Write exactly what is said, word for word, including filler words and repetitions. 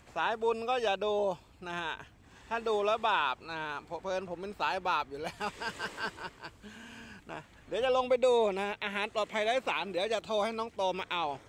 สายบุญก็อย่าดูนะฮะถ้าดูแล้วบาปนะฮะเพลินผมเป็นสายบาปอยู่แล้วนะเดี๋ยวจะลงไปดูนะอาหารปลอดภัยไร้สารเดี๋ยวจะโทรให้น้องโตมาเอา